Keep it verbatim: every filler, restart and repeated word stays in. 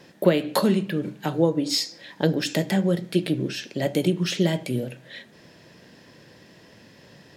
quae colitur a vobis angustata verticibus lateribus latior,